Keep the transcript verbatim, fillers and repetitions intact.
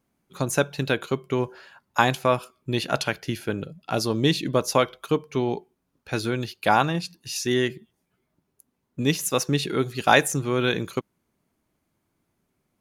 Konzept hinter Krypto einfach nicht attraktiv finde. Also mich überzeugt Krypto persönlich gar nicht. Ich sehe nichts, was mich irgendwie reizen würde, in Krypto